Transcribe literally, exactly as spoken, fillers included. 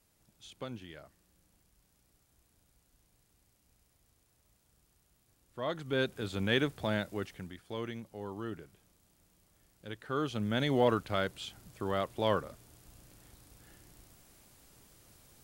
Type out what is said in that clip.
Spongia. Frog's bit is a native plant which can be floating or rooted. It occurs in many water types throughout Florida.